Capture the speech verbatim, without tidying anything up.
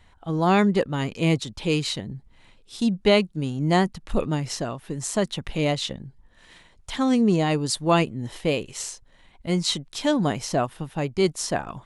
Alarmed at my agitation, he begged me not to put myself in such a passion, telling me I was white in the face, and should kill myself if I did so.